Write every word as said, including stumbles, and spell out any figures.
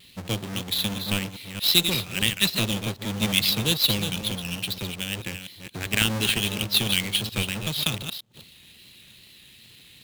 dopo una questione ormai secolare, è stato un po' più dimesso del solito, insomma non c'è stata ovviamente la grande celebrazione che c'è stata in passato,